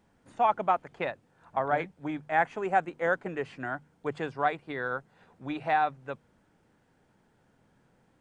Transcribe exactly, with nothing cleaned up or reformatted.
Let's talk about the kit. All right, okay. We actually have the air conditioner, which is right here. We have the